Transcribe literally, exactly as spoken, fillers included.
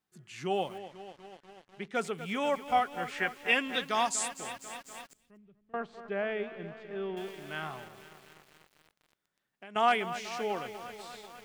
joy because of your partnership in the gospel from the first day until now. And I am sure of this,